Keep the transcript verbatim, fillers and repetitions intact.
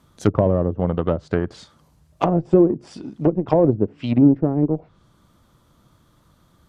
So Colorado is one of the best states. Uh, so it's what they call it is the feeding triangle.